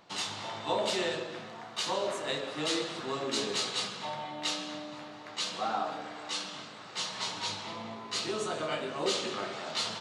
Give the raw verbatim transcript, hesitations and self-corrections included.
Volker valt en Kelly Floater. Wow. Feels like I'm at the ocean right now.